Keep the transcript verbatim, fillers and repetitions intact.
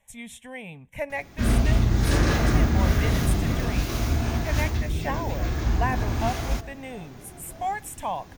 you stream. Connect the snooze. ten more minutes to dream. Connect the shower. Lather up with the news. Sports talk.